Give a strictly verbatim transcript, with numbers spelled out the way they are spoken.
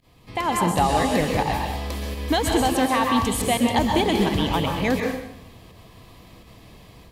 one thousand dollar haircut. Most of us are happy to spend a bit of money on a haircut.